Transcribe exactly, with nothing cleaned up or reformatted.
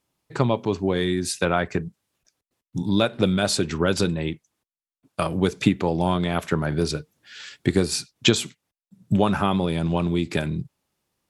come up with ways that I could let the message resonate uh, with people long after my visit, because just one homily on one weekend